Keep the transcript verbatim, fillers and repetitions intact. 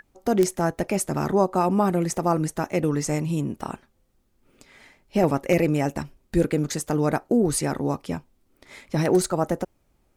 todistaa, että kestävää ruokaa on mahdollista valmistaa edulliseen hintaan. He ovat eri mieltä pyrkimyksestä luoda uusia ruokia, ja he uskovat, että